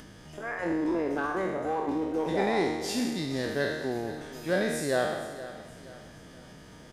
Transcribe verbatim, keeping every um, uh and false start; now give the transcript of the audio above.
ဒီကနေ့ချစ်ပြည်နယ်ဘက်ကို U N H C R